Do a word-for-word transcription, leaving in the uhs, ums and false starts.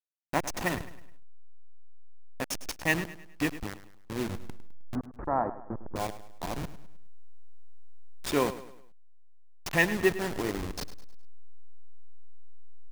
That's ten. That's ten different ways you try to God's body. So, ten different ways